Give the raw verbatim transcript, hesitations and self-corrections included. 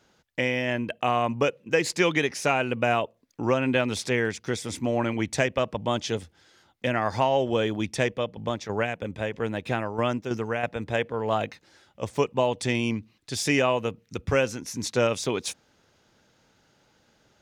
And um, but they still get excited about running down the stairs Christmas morning. We tape up a bunch of, in our hallway, we tape up a bunch of wrapping paper, and they kind of run through the wrapping paper like a football team to see all the, the presents and stuff. So it's